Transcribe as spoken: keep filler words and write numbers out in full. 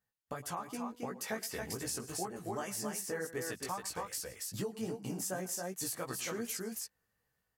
By talking or texting with a supportive licensed therapist at Talkspace, you'll gain insights, discover truths,